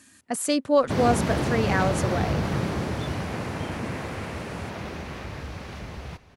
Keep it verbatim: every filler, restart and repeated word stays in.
A seaport was but three hours away.